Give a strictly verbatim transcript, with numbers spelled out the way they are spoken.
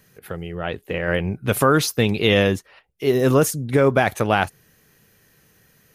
from you right there. And the first thing is, it, let's go back to last